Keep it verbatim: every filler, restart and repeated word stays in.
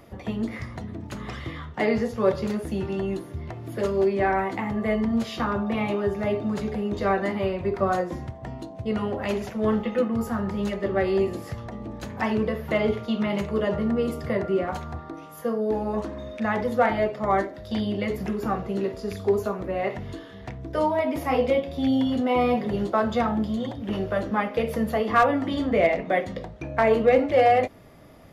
I think I was just watching a series. So yeah, and then sham mein I was like mujhe kahin jana hai, because you know I just wanted to do something, otherwise I would have felt कि मैंने पूरा दिन waste कर दिया. So that is why I thought कि let's do something, let's just go somewhere. So I decided कि मैं Green Park जाऊँगी, Green Park Market, since I haven't been there, but I went there.